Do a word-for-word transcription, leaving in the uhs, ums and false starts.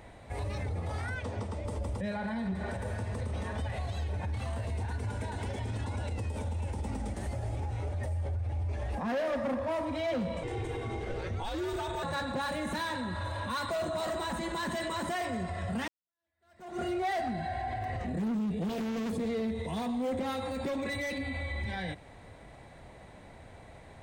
Silakan. Ayo berkomunikasi. Ayo rapatkan barisan, atur formasi masing-masing. Kedungringin, revolusi pemuda Kedungringin.